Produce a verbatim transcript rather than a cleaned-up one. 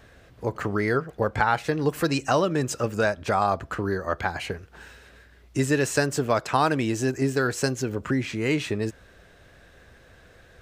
or career or passion. Look for the elements of that job, career, or passion. Is it a sense of autonomy? Is it, is there a sense of appreciation? Is